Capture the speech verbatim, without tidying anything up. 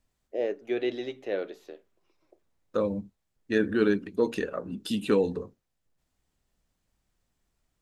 Evet, görelilik teorisi. Tamam. Gö- Görevlilik. Okey abi. iki iki oldu.